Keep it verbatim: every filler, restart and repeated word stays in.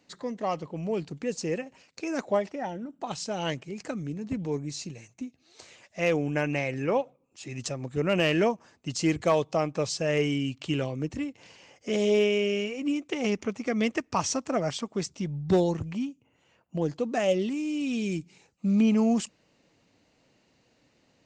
riscontrato con molto piacere che da qualche anno passa anche il cammino dei Borghi Silenti. È un anello, sì, diciamo che è un anello di circa ottantasei chilometri e, e niente, praticamente passa attraverso questi borghi molto belli, minuscoli,